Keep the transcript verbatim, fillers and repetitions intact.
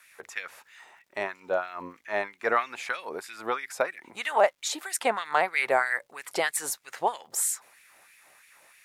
for Tiff and um, and get her on the show. This is really exciting. You know what? She first came on my radar with Dances with Wolves.